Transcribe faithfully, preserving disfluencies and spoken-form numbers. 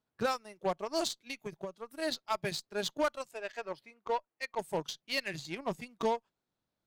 Cloudname cuatro dos, Liquid cuatro tres, Apex tres cuatro, C D G dos cinco, EcoFox y Energy uno cinco,